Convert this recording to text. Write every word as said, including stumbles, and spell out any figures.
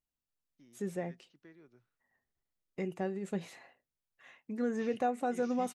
E ele é de Zizek. que período? Ele tá vivo ainda. Inclusive, ele tava fazendo umas